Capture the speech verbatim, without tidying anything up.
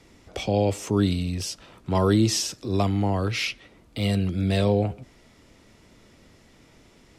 Paul Frees, Maurice LaMarche, and Mel